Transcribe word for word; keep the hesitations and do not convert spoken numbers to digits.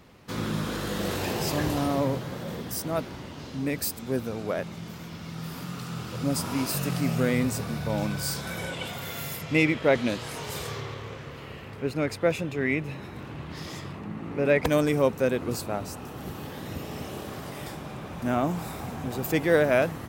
Somehow it's not mixed with the wet. It must be sticky brains and bones. Maybe pregnant. There's no expression to read, but I can only hope that it was fast. Now, there's a figure ahead.